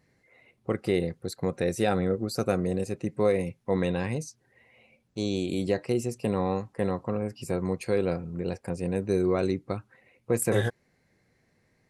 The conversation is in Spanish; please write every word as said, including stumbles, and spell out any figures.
porque pues como te decía, a mí me gusta también ese tipo de homenajes. Y, y ya que dices que no, que no conoces quizás mucho de, la- de las canciones de Dua Lipa, pues te Ajá.